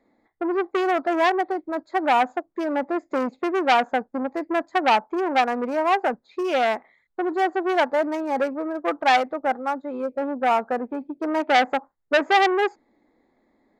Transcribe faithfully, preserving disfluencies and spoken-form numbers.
तो मुझे फ़ील होता है यार मैं तो इतना अच्छा गा सकती हूँ, मैं तो स्टेज पे भी गा सकती हूँ, मैं तो इतना अच्छा गाती हूँ गाना, मेरी आवाज़ अच्छी है। तो मुझे ऐसा फ़ील आता है नहीं यार एक बार मेरे को ट्राई तो करना चाहिए कहीं गा कर के क्योंकि मैं कैसा वैसे हमने